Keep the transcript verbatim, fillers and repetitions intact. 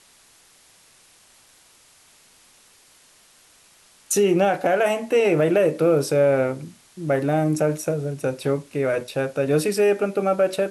Sí, no, acá la gente baila de todo, o sea, bailan salsa, salsa choque, bachata. Yo sí sé de pronto más bachata